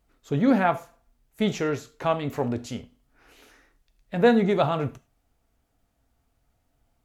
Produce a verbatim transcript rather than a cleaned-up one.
So you have features coming from the team. And then you give one hundred